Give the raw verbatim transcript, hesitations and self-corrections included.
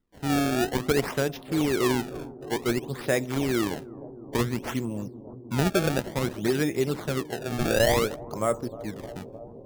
E é interessante que ele, ele consegue transmitir muitas emoções mesmo, ele não sendo a maior pesquisa.